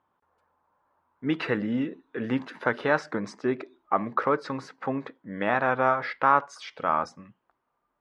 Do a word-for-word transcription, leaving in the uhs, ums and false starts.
Mikkeli liegt verkehrsgünstig am Kreuzungspunkt mehrerer Staatsstraßen.